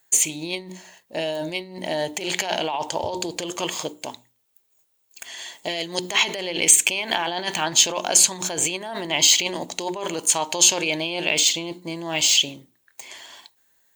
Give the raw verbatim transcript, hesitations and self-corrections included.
من تلك العطاءات وتلك الخطة. المتحدة للإسكان أعلنت عن شراء أسهم خزينة من عشرين أكتوبر ل تسعتاشر يناير عشرين اتنين وعشرين.